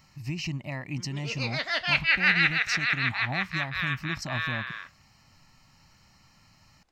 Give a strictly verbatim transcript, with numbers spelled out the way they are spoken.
Vision Air International mag per direct zeker een half jaar geen vluchten afwerken.